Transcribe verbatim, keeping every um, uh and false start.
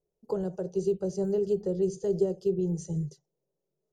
con la participación del guitarrista Jackie Vincent.